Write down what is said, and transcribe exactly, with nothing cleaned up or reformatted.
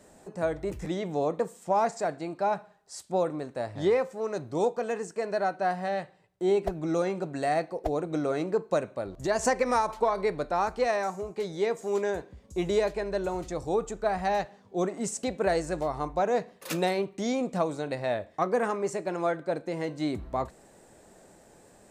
Thirty three volt fast charging का support मिलता है। ये फोन दो कलर्स के अंदर आता है, एक ग्लोइंग ब्लैक और ग्लोइंग पर्पल। जैसा कि मैं आपको आगे बता के आया हूं कि ये फोन इंडिया के अंदर लॉन्च हो चुका है और इसकी प्राइस वहां पर नाइनटीन थाउजेंड है। अगर हम इसे कन्वर्ट करते हैं जी